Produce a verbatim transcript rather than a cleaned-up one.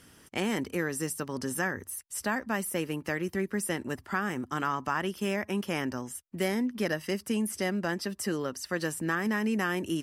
and irresistible desserts. Start by saving thirty-three percent with Prime on all body care and candles. Then get a fifteen stem bunch of tulips for just nine ninety-nine each